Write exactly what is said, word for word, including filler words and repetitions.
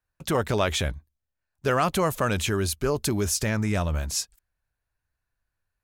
Outdoor Collection. Their outdoor furniture is built to withstand the elements,